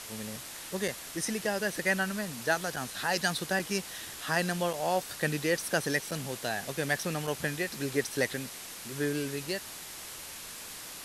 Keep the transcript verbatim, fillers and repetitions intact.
वो मिलेंगे। ओके, इसीलिए क्या होता है सेकेंड राउंड में ज़्यादा चांस, हाई चांस होता है कि हाई नंबर ऑफ कैंडिडेट्स का सिलेक्शन होता है। Okay, maximum number of candidates will get selected will will get